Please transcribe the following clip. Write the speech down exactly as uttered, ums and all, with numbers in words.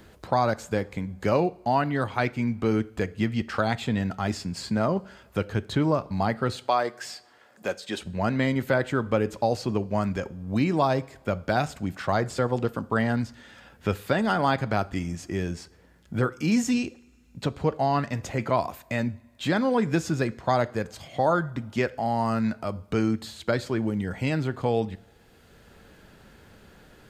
products that can go on your hiking boot that give you traction in ice and snow. The Kahtoola Microspikes, that's just one manufacturer, but it's also the one that we like the best. We've tried several different brands. The thing I like about these is they're easy to put on and take off. And generally, this is a product that's hard to get on a boot, especially when your hands are cold.